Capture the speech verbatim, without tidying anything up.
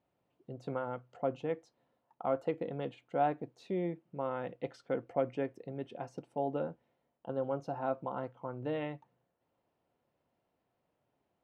into my project, I would take the image, drag it to my Xcode project image asset folder, and then once I have my icon there,